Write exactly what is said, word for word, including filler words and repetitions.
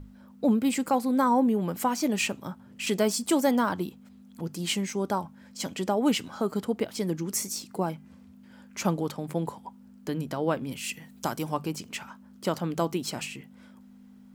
我们必须告诉娜奥米我们发现了什么，史黛西就在那里。我低声说道，想知道为什么赫克托表现得如此奇怪。穿过通风口，等你到外面时，打电话给警察，叫他们到地下室。